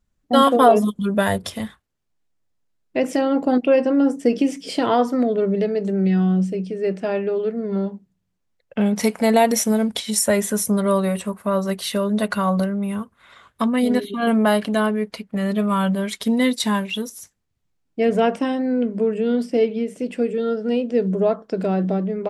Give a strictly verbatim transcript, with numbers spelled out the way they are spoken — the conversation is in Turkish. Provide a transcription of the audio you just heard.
Daha Kontrol et. fazla olur belki. Evet, sen onu kontrol et ama sekiz kişi az mı olur bilemedim ya. Sekiz yeterli olur mu? Ee, Teknelerde sanırım kişi sayısı sınırı oluyor. Çok fazla kişi olunca kaldırmıyor. Ama yine Hmm. sorarım, belki daha büyük tekneleri vardır. Kimleri çağırırız? Ya zaten Burcu'nun sevgilisi, çocuğun adı neydi? Burak'tı galiba. Dün